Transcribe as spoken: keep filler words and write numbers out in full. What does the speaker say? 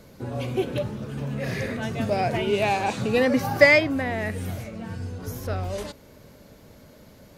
But yeah, you're gonna be famous. So